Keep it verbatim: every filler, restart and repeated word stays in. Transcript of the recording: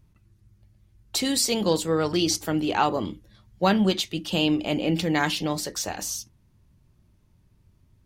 Two singles were released from the album, one which became an international success.